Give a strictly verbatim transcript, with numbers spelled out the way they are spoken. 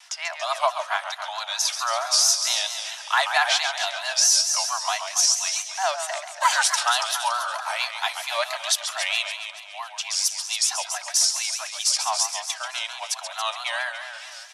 I love how practical it is for us, and I've actually done this over my sleep. Oh, sick. There's times where I, I feel like I'm just praying, Lord Jesus, please help Micah sleep. Like, he's tossing and turning. What's going on here?